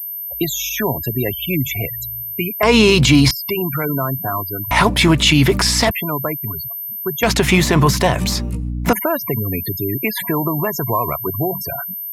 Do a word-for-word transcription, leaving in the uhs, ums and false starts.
is sure to be a huge hit. The A E G Steam Pro nine thousand helps you achieve exceptional baking results with just a few simple steps. The first thing you'll need to do is fill the reservoir up with water.